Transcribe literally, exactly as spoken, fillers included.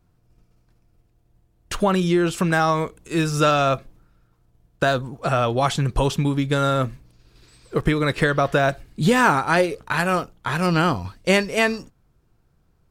twenty years from now, is uh, that uh, Washington Post movie gonna, are people gonna care about that? Yeah, I, I don't, I don't know. And and